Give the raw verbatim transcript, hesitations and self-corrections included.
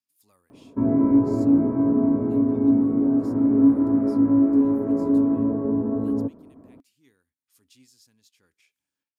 flourish. So let people know you're listening to Veritas. Tell your friends to tune in, and let's make an impact here for Jesus and his church.